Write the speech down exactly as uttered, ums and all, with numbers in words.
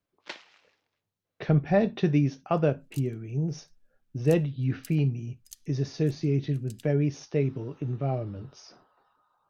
Compared to these other purines, Z. euphemii is associated with very stable environments.